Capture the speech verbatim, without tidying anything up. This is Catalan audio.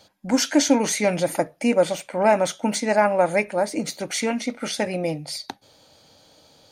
Busca solucions efectives als problemes considerant les regles, instruccions i procediments.